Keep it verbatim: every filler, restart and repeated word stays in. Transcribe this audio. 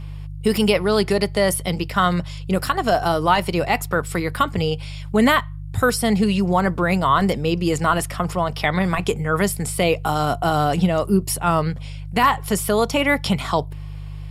who can get really good at this and become, you know, kind of a, a live video expert for your company, when that person who you want to bring on that maybe is not as comfortable on camera and might get nervous and say, uh, uh, you know, oops, um, that facilitator can help